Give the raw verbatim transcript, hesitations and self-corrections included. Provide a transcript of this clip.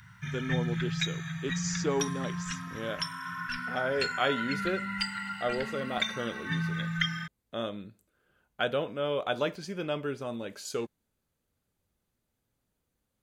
the normal dish soap. It's so nice. Yeah. I I used it. I will say I'm not currently using it. Um, I don't know. I'd like to see the numbers on like soap